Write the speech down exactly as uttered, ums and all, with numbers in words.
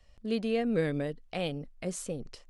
Lydia murmured an assent.